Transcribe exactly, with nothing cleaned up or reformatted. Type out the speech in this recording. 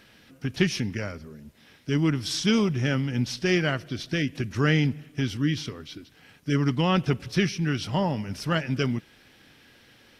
petition gathering. They would have sued him in state after state to drain his resources. They would have gone to petitioners' home and threatened them with